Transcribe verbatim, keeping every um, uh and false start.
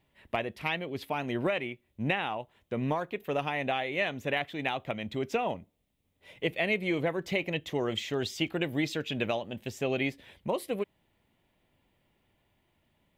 By the time it was finally ready, now the market for the high-end I E Ms had actually now come into its own. If any of you have ever taken a tour of Shure's secretive research and development facilities, most of which